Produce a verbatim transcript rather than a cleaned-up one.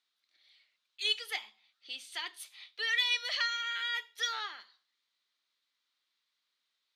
行くぜ必殺ブレイブハート。